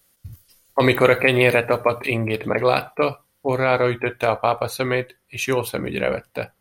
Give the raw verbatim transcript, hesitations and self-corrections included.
Amikor a kenyérre tapadt ingét meglátta, orrára ütötte a pápaszemét, és jól szemügyre vette.